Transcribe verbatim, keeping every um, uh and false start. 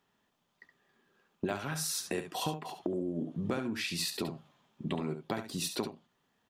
La race est propre au Baloutchistan dans le Pakistan.